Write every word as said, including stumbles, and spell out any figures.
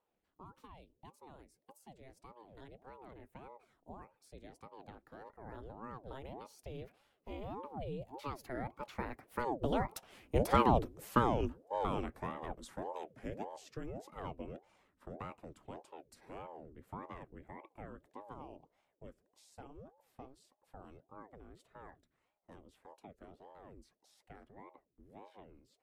Okay, it's nice. It's C J S W ninety point nine F M or C J S W dot com around the world. My name is Steve, and we just heard a track from Blurt entitled Phone Monica. That was from the Pagan Strings album from back in twenty ten. Before that, we heard Eric Duval with Some Fuss for an Organized Heart. That was from two thousand nine's Scattered Visions.